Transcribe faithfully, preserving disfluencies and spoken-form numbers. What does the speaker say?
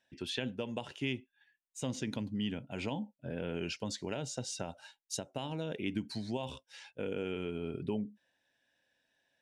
social d'embarquer cent cinquante mille agents, euh, je pense que voilà, ça, ça, ça parle, et de pouvoir euh, donc